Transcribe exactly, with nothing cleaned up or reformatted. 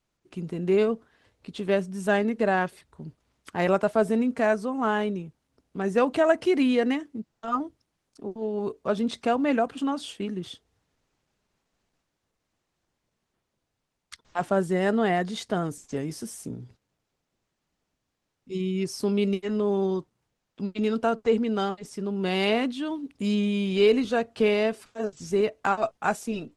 que entendeu? Que tivesse design gráfico. Aí ela tá fazendo em casa online. Mas é o que ela queria, né? Então, o- a gente quer o melhor para os nossos filhos. Tá fazendo é a distância, isso sim. Isso, o menino, o menino tá terminando o ensino médio e ele já quer fazer, a- assim,